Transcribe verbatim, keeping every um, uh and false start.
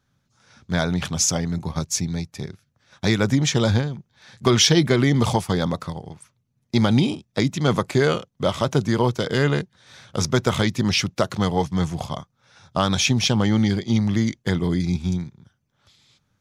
מעל מכנסיים מגוהצים היטב. הילדים שלהם, גולשי גלים בחוף הים הקרוב. אם אני הייתי מבקר באחת הדירות האלה, אז בטח הייתי משותק מרוב מבוכה. האנשים שם היו נראים לי אלוהיים.